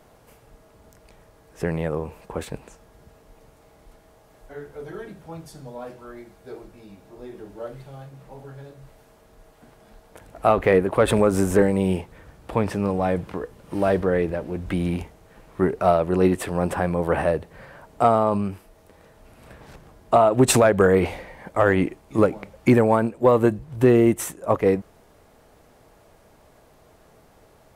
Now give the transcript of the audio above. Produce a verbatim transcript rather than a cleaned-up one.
Is there any other questions? Are, are there any points in the library that would be related to runtime overhead? Okay, the question was, is there any points in the libra library that would be re uh, related to runtime overhead? Um, uh, which library are you, either like, one. either one? Well, the, the, it's, okay.